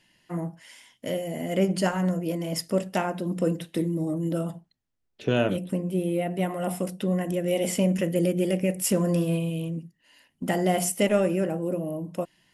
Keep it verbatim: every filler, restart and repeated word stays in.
eh, reggiano viene esportato un po' in tutto il mondo e Certo. quindi abbiamo la fortuna di avere sempre delle delegazioni dall'estero. Io lavoro un po'